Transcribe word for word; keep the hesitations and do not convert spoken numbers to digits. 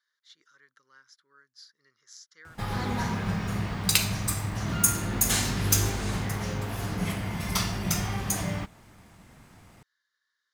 She uttered the last words in an hysterical